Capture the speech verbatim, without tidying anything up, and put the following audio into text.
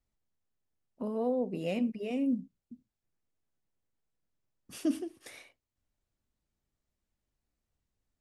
Oh, bien, bien.